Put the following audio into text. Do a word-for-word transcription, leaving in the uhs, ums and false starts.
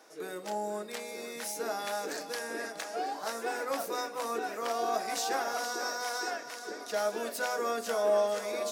بمونی سرده همه رفقات راهیشن کبوتر و جایی